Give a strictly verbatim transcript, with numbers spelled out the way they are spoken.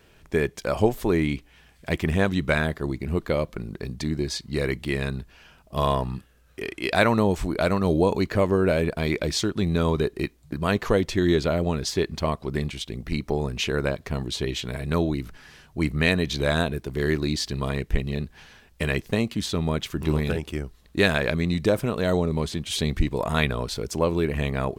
that uh, hopefully I can have you back, or we can hook up and, and do this yet again. Um, I don't know if we, I don't know what we covered. I, I, I certainly know that it, my criteria is I want to sit and talk with interesting people and share that conversation. I know we've, we've managed that at the very least, in my opinion. And I thank you so much for doing well, thank it. Thank you. Yeah. I mean, you definitely are one of the most interesting people I know. So it's lovely to hang out